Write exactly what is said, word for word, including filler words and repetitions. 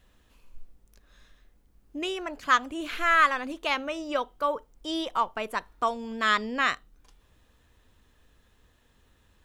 นี่มันครั้งที่ห้าแล้วนะที่แกไม่ยกเก้าอี้ออกไปจากตรงนั้นน่ะ